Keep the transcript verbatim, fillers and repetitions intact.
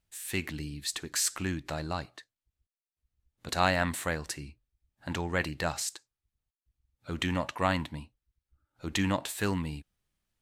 fig leaves to exclude thy light. But I am frailty, and already dust. O do not grind me, O do not fill me